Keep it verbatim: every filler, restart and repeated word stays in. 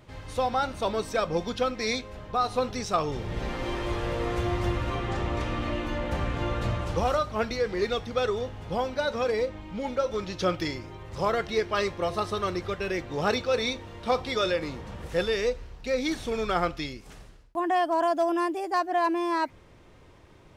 समान समस्या भोगुछंती बासंती साहू। घर खंडिए मिली नथिबारु भंगा घरे मुंड गुंजिछंती। घरटीए पाई प्रशासन निकटरे गुहारी करी थकी गलेनी हेले केही सुनु नाहंती। खंडे घर दउनांती तापर आमे